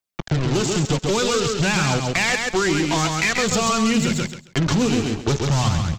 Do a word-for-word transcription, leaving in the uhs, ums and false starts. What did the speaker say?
Listen to Oilers Now ad-free on Amazon Music, included with Prime.